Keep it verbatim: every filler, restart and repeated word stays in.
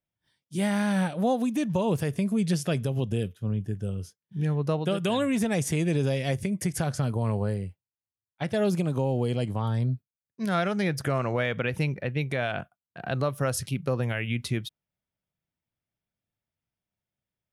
Yeah, well, we did both. I think we just like double dipped when we did those. Yeah, we'll double. The, dip the only reason I say that is I, I think TikTok's not going away. I thought it was gonna go away like Vine. No, I don't think it's going away. But I think I think uh, I'd love for us to keep building our YouTubes.